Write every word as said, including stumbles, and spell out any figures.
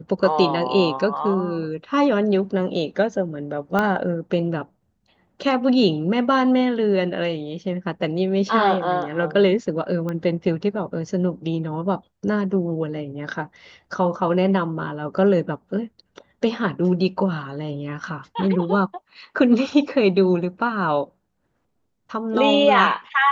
ปกอ๋อตินางเอกก็คือถ้าย้อนยุคนางเอกก็จะเหมือนแบบว่าเออเป็นแบบแค่ผู้หญิงแม่บ้านแม่เรือนอะไรอย่างงี้ใช่ไหมคะแต่นี่ไม่เออใช่อะเออไรเงี้ยเออเราก็เลยรู้สึกว่าเออมันเป็นฟิลที่แบบเออสนุกดีเนาะแบบน่าดูอะไรอย่างเงี้ยค่ะเขาเขาแนะนำมาเราก็เลยแบบเอ้ยไปหาดูดีกว่าอะไรอย่างเงี้ยค่ะไม่รู้ว่าคุณพี่เคยดูหรือเปล่าทำนอลี่อ่ะงรัก